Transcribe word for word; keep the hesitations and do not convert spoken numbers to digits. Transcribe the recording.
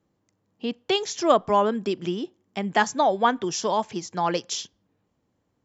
he thinks through a problem deeply and does not want to show off his knowledge